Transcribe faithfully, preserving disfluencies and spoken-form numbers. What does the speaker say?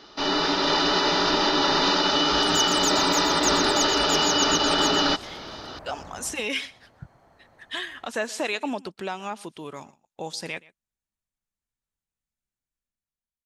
¿Cómo así? O sea, ¿sería como tu plan a futuro? ¿O sería